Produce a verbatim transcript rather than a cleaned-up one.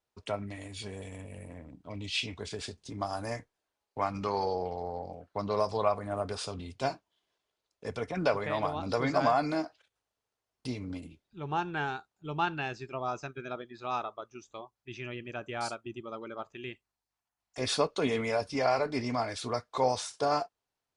al mese, ogni cinque sei settimane, quando, quando lavoravo in Arabia Saudita. E perché andavo Ok, in Oman? L'Oma- Andavo in scusa, eh. Oman, dimmi. L'Oman, l'Oman si trova sempre nella penisola araba, giusto? Vicino agli Emirati Arabi, tipo da quelle parti lì. E sotto gli Emirati Arabi rimane sulla costa